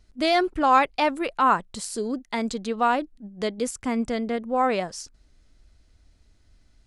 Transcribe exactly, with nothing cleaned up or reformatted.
They employed every art to soothe and to divide the discontented warriors.